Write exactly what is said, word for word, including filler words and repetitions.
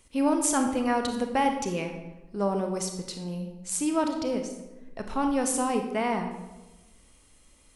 He wants something out of the bed, dear, Lorna whispered to me. See what it is, upon your side there.